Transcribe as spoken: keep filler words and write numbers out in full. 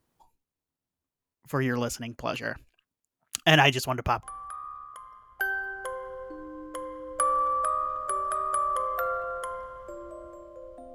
for your listening pleasure. And I just wanted to pop.